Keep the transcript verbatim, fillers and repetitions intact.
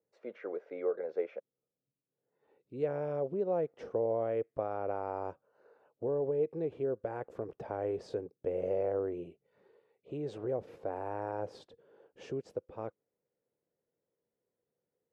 feature with the organization? Yeah, we like Troy, but uh, we're waiting to hear back from Tyson Barrie. He's real fast, shoots the puck